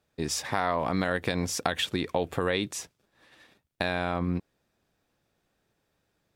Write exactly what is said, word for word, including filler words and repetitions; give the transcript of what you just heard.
is how Americans actually operate. Um,